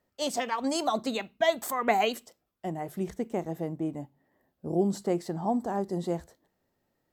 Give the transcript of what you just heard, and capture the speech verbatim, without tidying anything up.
Is er dan niemand die een peuk voor me heeft? En hij vliegt de caravan binnen. Ron steekt zijn hand uit en zegt: